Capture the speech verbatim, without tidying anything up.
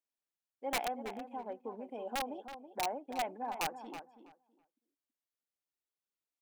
Nên là em muốn đi theo cái hướng như thế hơn ấy. Đấy, thế này mới là hỏi chị.